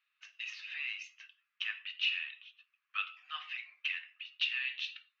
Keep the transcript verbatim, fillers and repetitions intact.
This face can be changed, but nothing can be changed